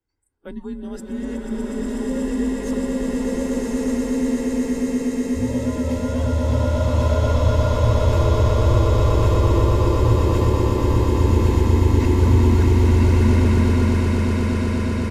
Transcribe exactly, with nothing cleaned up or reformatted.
नमस्ते।